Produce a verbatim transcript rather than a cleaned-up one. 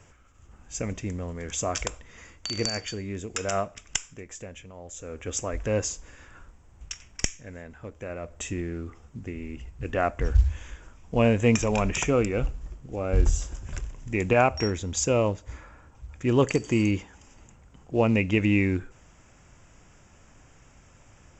seventeen millimeter socket. You can actually use it without the extension also, just like this, and then hook that up to the adapter. One of the things I wanted to show you was the adapters themselves. If you look at the one they give you